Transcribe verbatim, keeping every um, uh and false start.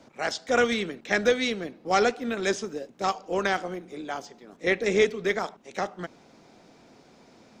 රැස් කරවීමෙන් කැඳවීමෙන් වළකින ලෙසද තා ඕනෑකමින් ඉල්ලා සිටිනවා. ඒට හේතු දෙකක්. එකක්